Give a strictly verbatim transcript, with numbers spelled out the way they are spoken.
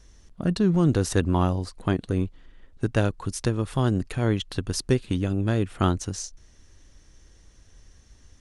"I do wonder," said Myles, quaintly, "that thou couldst ever find the courage to bespeak a young maid, Francis."